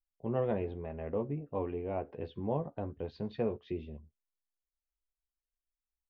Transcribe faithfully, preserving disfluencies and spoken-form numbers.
Un organisme anaerobi obligat es mor en presència d'oxigen.